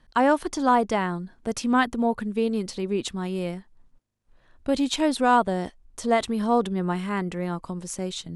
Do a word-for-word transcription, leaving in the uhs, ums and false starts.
I offered to lie down, that he might the more conveniently reach my ear, but he chose rather to let me hold him in my hand during our conversation.